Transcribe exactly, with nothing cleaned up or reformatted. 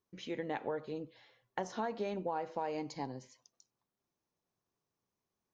computer networking as high-gain Wi-Fi antennas.